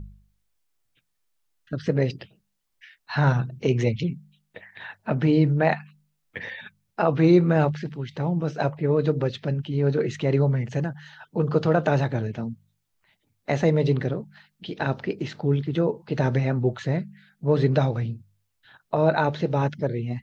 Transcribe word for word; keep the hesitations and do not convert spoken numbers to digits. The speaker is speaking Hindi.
सबसे बेस्ट। हाँ एग्जैक्टली exactly. अभी मैं अभी मैं आपसे पूछता हूँ, बस आपके वो जो बचपन की वो जो स्कैरी मोमेंट्स है ना, उनको थोड़ा ताजा कर देता हूँ। ऐसा इमेजिन करो कि आपके स्कूल की जो किताबें हैं, बुक्स हैं, वो जिंदा हो गई और आपसे बात कर रही हैं।